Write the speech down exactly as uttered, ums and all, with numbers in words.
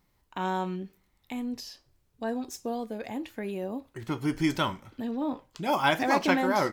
Um, and well, I won't spoil the end for you. Please don't. I won't. No, I think I I'll check her out.